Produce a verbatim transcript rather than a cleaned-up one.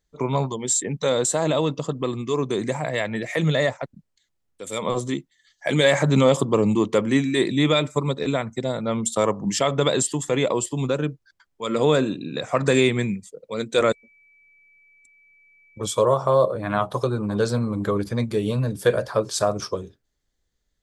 رونالدو ميسي، انت سهل قوي تاخد بالندور، ده دي حق- يعني ده حلم لاي حد. انت فاهم قصدي؟ حلم لاي حد ان هو ياخد بالندور. طب ليه ليه ليه بقى الفورمه تقل عن كده؟ انا مستغرب، مش عارف ده بقى اسلوب فريق او اسلوب مدرب، ولا هو الحوار ده جاي منه ف- ولا انت إيه رايك؟ بصراحة يعني أعتقد إن لازم من الجولتين الجايين الفرقة تحاول تساعده شوية.